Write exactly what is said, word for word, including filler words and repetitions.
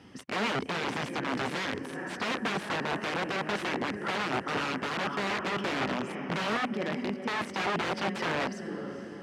and irresistible desserts. Start by several favorite represent with pride on our Battle Hall and candies. Then get a fifteen star batch of tubs.